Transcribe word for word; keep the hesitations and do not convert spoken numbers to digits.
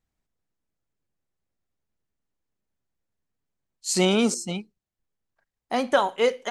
Sim, sim. É, então, e-